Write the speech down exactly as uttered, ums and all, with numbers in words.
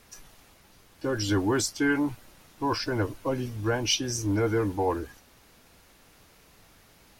Touch the western portion of Olive Branch's northern border.